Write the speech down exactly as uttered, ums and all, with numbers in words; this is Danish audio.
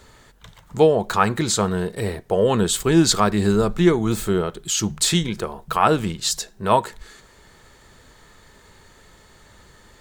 hvor krænkelserne af borgernes frihedsrettigheder bliver udført subtilt og gradvist nok.